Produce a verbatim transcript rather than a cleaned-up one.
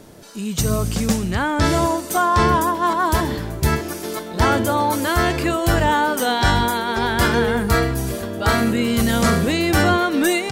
I giochi un anno fa, la donna che ora va, bambina